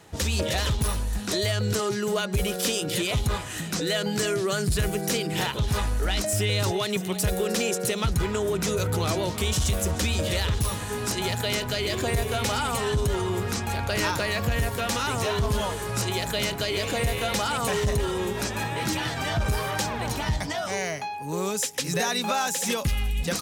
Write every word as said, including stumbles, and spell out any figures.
Yeah. Let them know Lou I be the king, yeah. Let them know runs everything, ha. Right here, one you protagonist. Tell my green know what you are going. I walk in shit to be, yeah. So yaka yaka yaka yaka mao. Yaka yaka yaka yaka mao. So yaka yaka yaka yaka mao. They can't know, they can't know. Who's is that Ivacio?